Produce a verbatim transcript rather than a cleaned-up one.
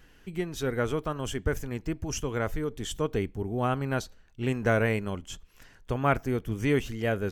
Η Higgins εργαζόταν ως υπεύθυνη τύπου στο γραφείο της τότε Υπουργού Άμυνας Linda Reynolds. Το Μάρτιο του δύο χιλιάδες